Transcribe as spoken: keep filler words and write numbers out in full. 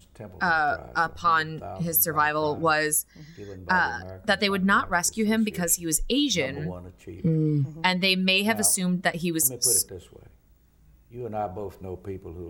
uh, upon his survival was uh, that they would not rescue him because he was Asian, mm. and they may have now, assumed that he was. Let me put it this way: you and I both know people who